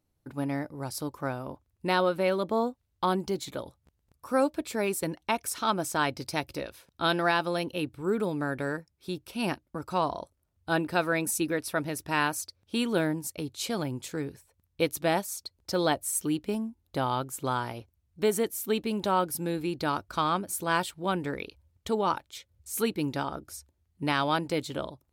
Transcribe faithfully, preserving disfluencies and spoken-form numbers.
winner Russell Crowe. Now available on digital. Crowe portrays an ex-homicide detective unraveling a brutal murder he can't recall. Uncovering secrets from his past, he learns a chilling truth. It's best to let sleeping dogs lie. Visit sleepingdogsmovie.com slash Wondery to watch Sleeping Dogs, now on digital.